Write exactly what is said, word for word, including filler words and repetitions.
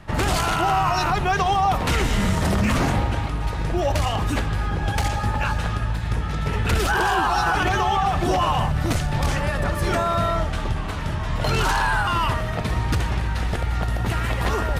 哇！你睇唔睇到啊？哇！睇唔睇到啊？哇！你啊，走先啦！